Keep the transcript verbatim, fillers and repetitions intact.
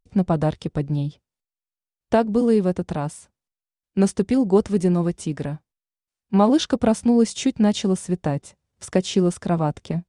на подарки под ней. Так было и в этот раз. Наступил год водяного тигра. Малышка проснулась, чуть начало светать, вскочила с кроватки.